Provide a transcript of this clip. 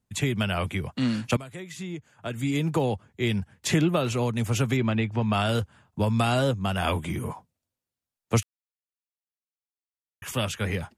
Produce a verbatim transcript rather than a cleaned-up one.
man afgiver. Mm. Så man kan ikke sige, at vi indgår en tilvalgsordning, for så ved man ikke, hvor meget, hvor meget man afgiver. Forstår flasker her.